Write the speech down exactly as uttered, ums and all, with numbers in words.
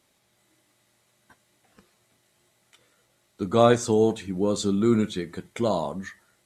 The guy thought he was a lunatic at large.